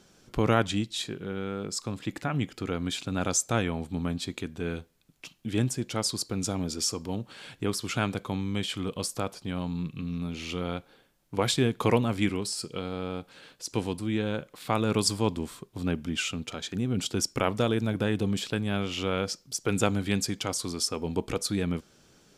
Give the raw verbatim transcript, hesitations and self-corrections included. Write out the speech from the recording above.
poradzić z konfliktami, które myślę narastają w momencie, kiedy więcej czasu spędzamy ze sobą. Ja usłyszałem taką myśl ostatnio, że właśnie koronawirus spowoduje falę rozwodów w najbliższym czasie. Nie wiem, czy to jest prawda, ale jednak daje do myślenia, że spędzamy więcej czasu ze sobą, bo pracujemy.